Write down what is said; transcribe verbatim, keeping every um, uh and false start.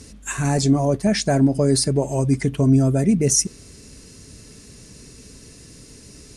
حجم آتش در مقایسه با آبی که تو میآوری بسیار